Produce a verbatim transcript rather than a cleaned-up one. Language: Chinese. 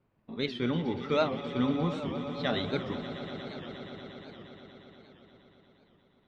为水龙骨科水龙骨属下的一个种。